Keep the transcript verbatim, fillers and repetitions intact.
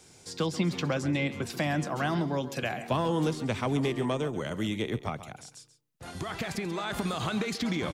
still seems to resonate with fans around the world today. Follow and listen to How We Made Your Mother wherever you get your podcasts. Broadcasting live from the Hyundai Studio.